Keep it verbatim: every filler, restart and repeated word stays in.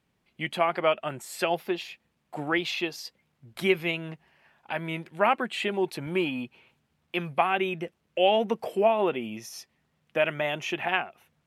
You talk about unselfish, gracious, giving. I mean, Robert Schimmel, to me, embodied all the qualities that a man should have.